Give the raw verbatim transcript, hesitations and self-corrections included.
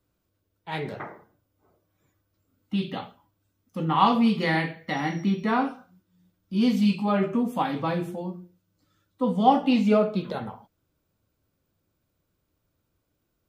angle theta. So now we get tan theta is equal to five by four. So what is your theta now?